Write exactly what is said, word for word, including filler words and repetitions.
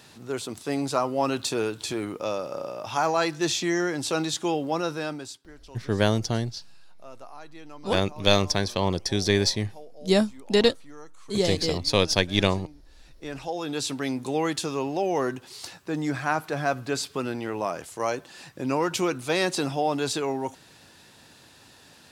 There's some things I wanted to, to uh, highlight this year in Sunday school. One of them is spiritual. For Valentine's? Uh, the idea no Val- Valentine's fell on a Tuesday this year? Yeah, did it? Yeah, I think it did. So. So it's like you don't... in holiness and bring glory to the Lord, then you have to have discipline in your life, right? In order to advance in holiness, it will require